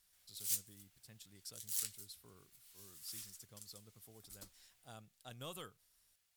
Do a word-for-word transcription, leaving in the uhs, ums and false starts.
are going to be potentially exciting sprinters for, for seasons to come, so I'm looking forward to them. Um, another